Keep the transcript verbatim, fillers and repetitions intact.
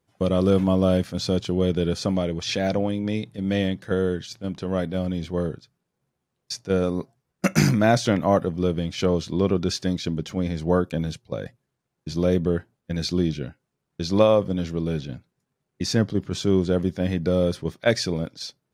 But I live my life in such a way that if somebody was shadowing me, it may encourage them to write down these words. It's the master and art of living shows little distinction between his work and his play, his labor and his leisure, his love and his religion. He simply pursues everything he does with excellence